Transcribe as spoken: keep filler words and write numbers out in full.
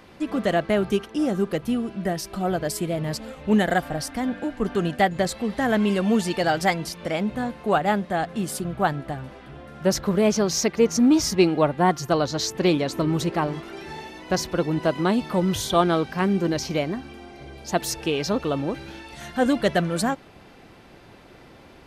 psicoterapèutic i educatiu d'Escola de Sirenes, una refrescant oportunitat d'escoltar la millor música dels anys trenta, quaranta i cinquanta. Descobreix els secrets més ben guardats de les estrelles del musical. T'has preguntat mai com sona el cant d'una sirena? Saps què és el glamour? Educa't amb nosaltres.